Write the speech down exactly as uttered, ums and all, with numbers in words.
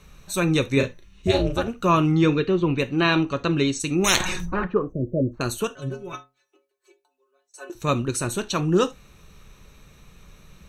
doanh nghiệp Việt. Hiện vẫn còn nhiều người tiêu dùng Việt Nam có tâm lý sính ngoại, ưa chuộng sản phẩm sản xuất ở nước ngoài. Sản phẩm được sản xuất trong nước